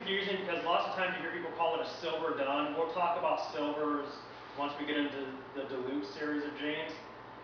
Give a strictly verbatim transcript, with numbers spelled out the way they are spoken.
Confusion because lots of times you hear people call it a silver done. We'll talk about silvers once we get into the dilute series of James.